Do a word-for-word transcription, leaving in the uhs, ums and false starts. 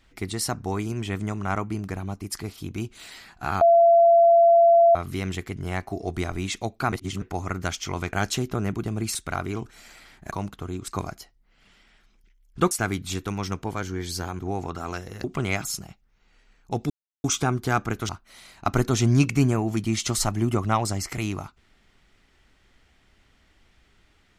keďže sa bojím, že v ňom narobím gramatické chyby a a viem, že keď nejakú objavíš, okamžite pohrdaš človek. Radšej to nebudem rýsť spravil, kom, ktorý uskovať. Dokstaviť, že to možno považuješ za dôvod, ale úplne jasné. Opúšťam ťa, pretože a pretože nikdy neuvidíš, čo sa v ľuďoch naozaj skrýva.